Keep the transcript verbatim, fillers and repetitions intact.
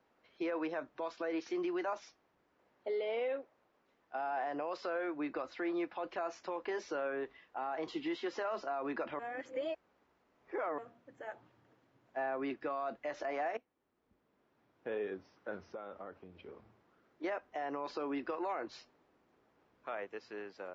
Here we have Boss Lady Cindy with us. Hello. Uh, and also, we've got three new podcast talkers, so uh, introduce yourselves. Uh, we've got her. Steve. What's up? Uh, we've got S A A. Hey, it's Ensign Archangel. Yep, and also we've got Lawrence. Hi, this is uh,